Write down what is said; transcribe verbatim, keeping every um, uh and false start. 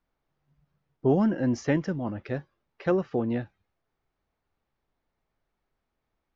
Born in Santa Monica, California.